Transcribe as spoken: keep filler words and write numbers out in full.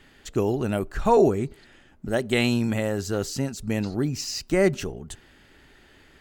School in Ocoee. That game has uh, since been rescheduled.